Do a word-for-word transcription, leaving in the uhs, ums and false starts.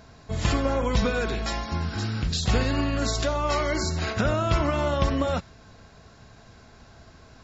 Flower bed, spin the stars around my